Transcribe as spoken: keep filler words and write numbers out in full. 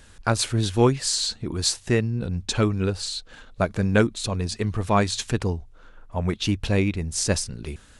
As for his voice, it was thin and toneless, like the notes on his improvised fiddle, on which he played incessantly.